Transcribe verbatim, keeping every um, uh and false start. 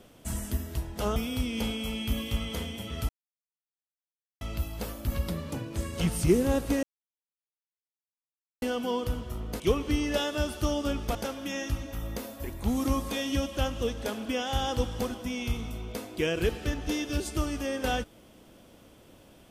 Quisiera que mi amor, que olvidaras todo el pasado también. Te juro que yo tanto he cambiado por ti, que arrepentido estoy de la